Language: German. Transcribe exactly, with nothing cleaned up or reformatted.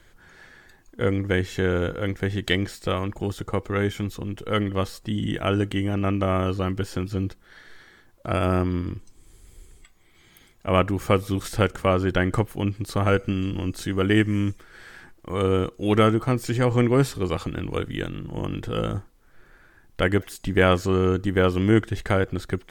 irgendwelche, irgendwelche Gangster und große Corporations und irgendwas, die alle gegeneinander so ein bisschen sind. Ähm, aber du versuchst halt quasi deinen Kopf unten zu halten und zu überleben. Äh, oder du kannst dich auch in größere Sachen involvieren. Und äh, da gibt es diverse, diverse Möglichkeiten. Es gibt